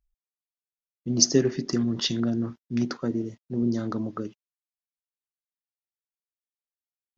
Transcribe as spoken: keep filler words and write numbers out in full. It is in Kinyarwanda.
Minisitiri ufite mu nshingano imyitwarire n'ubunyangamugayo